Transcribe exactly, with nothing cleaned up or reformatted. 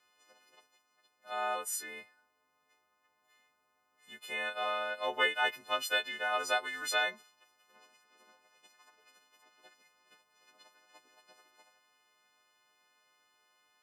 Uh, let's see. You can't, uh, oh wait, I can punch that dude out, is that what you were saying?